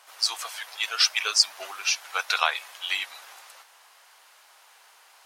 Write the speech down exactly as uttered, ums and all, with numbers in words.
So verfügt jeder Spieler symbolisch über drei Leben.